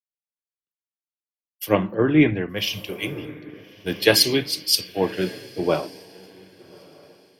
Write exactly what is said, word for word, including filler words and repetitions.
From early in their mission to England, the Jesuits supported the well.